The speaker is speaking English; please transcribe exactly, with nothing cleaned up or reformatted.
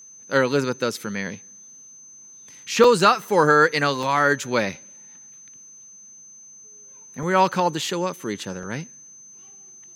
or Elizabeth does for Mary. Shows up for her in a large way. And we're all called to show up for each other, right?